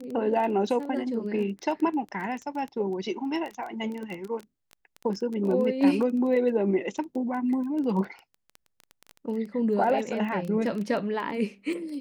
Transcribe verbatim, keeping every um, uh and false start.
Thời Ừm, gian nó trôi sắp qua ra nhanh cực trường rồi à? kỳ, chớp mắt một cái là sắp ra trường rồi, chị không biết tại sao lại nhanh như thế luôn. Hồi xưa mình mới mười tám Ôi! đôi mươi, bây giờ mình lại sắp vô ba mươi mất rồi. Ôi, không được, Quá là em sợ em hãi phải luôn. chậm chậm lại.